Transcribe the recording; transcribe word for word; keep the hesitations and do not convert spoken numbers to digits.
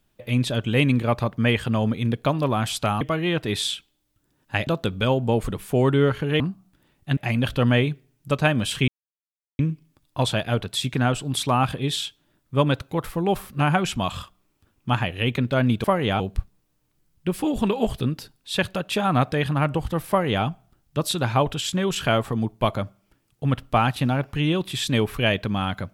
eens uit Leningrad had meegenomen in de kandelaarsstaal gerepareerd is. Hij had de bel boven de voordeur gereden en eindigt ermee dat hij misschien, als hij uit het ziekenhuis ontslagen is, wel met kort verlof naar huis mag. Maar hij rekent daar niet Varja op. De volgende ochtend zegt Tatjana tegen haar dochter Varja dat ze de houten sneeuwschuiver moet pakken om het paadje naar het prieeltje sneeuw vrij te maken.